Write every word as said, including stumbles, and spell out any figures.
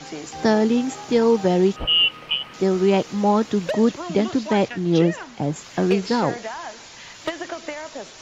Sterling still very they'll react more to good than to bad news as a result.